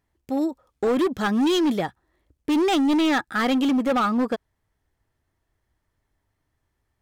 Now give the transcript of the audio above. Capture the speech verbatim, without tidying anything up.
പൂ ഒരു ഭംഗിയുമില്ല. പിന്നെങ്ങനെയാ ആരെങ്കിലും ഇത് വാങ്ങുക?